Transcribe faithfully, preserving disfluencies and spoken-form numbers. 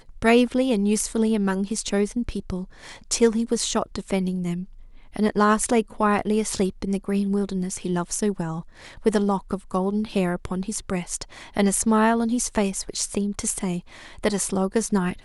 bravely and usefully among his chosen people, till he was shot defending them, and at last lay quietly asleep in the green wilderness he loved so well, with a lock of golden hair upon his breast, and a smile on his face which seemed to say that a slogger's night